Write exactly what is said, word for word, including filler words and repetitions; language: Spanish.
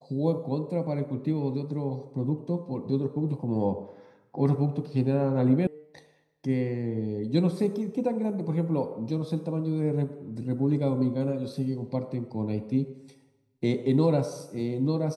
jugó en contra para el cultivo de otros productos, por- de otros productos como otros productos que generan alimentos, que yo no sé qué, qué tan grande, por ejemplo, yo no sé el tamaño de, Rep- de República Dominicana, yo sé que comparten con Haití, eh, en horas, eh, en horas